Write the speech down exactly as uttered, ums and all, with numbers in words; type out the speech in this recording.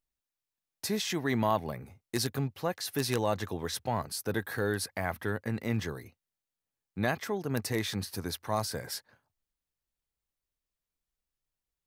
Tissue remodeling is a complex physiological response that occurs after an injury. Natural limitations to this process